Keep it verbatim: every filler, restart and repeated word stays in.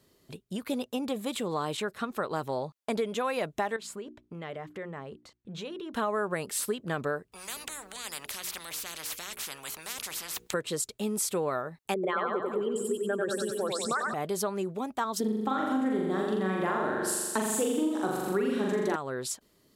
You can individualize your comfort level and enjoy a better sleep night after night. J D Power ranks Sleep Number number one in customer satisfaction with mattresses purchased in-store. And now, now the Queen Sleep Number C four Smart Bed is only one thousand five hundred ninety-nine dollars, a saving of three hundred dollars.